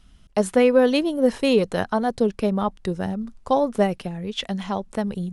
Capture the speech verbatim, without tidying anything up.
As they were leaving the theater, Anatol came up to them, called their carriage and helped them in.